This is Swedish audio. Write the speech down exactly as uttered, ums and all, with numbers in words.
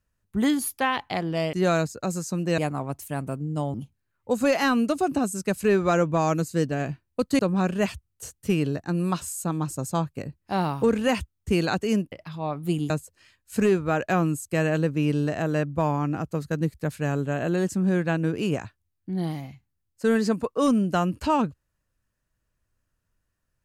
belysta eller göra alltså, som det är av att förändra någon. Och får ju ändå fantastiska fruar och barn och så vidare. Och tycker de har rätt till en massa, massa saker. Ja. Och rätt till att inte ha viljas fruar önskar eller vill eller barn att de ska nyktra föräldrar. Eller liksom hur det nu är. Nej. Så de är liksom på undantag.